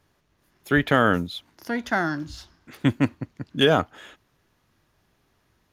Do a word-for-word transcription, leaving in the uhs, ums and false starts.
Three turns. Three turns. Yeah.